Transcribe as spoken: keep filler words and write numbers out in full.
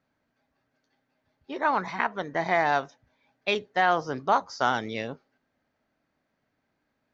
You don't happen to have eight thousand bucks on you?